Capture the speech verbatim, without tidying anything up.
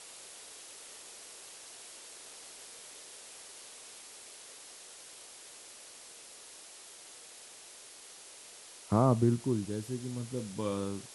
हाँ बिल्कुल, जैसे कि मतलब